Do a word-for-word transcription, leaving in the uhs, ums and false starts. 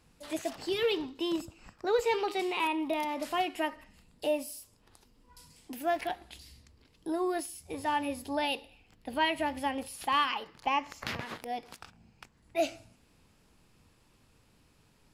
disappearing. These Lewis Hamilton and uh, the fire truck is the fire truck. Lewis is on his lid. The fire truck is on his side. That's not good.